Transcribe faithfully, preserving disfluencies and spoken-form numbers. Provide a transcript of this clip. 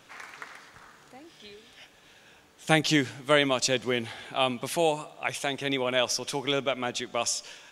Thank you. Thank you very much, Edwin. Um, before I thank anyone else, I'll talk a little about Magic Bus.